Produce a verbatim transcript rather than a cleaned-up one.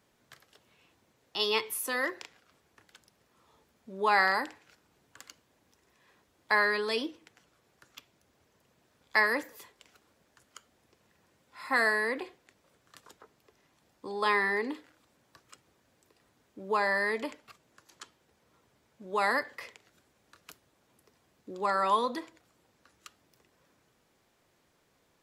answer, were, early, earth, heard, learn, word, work, world,